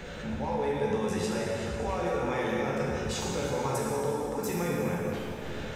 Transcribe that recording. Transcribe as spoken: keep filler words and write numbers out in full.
Huawei pe douăzeci lei, cu aliori mai elegante și cu performanțe foto puțin mai bune.